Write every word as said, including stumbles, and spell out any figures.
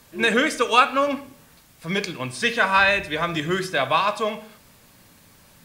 Eine höchste Ordnung vermittelt uns Sicherheit, wir haben die höchste Erwartung.